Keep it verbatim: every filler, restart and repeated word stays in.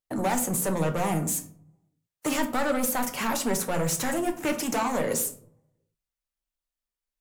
and less in similar brands. They have buttery soft cashmere sweaters starting at fifty dollars.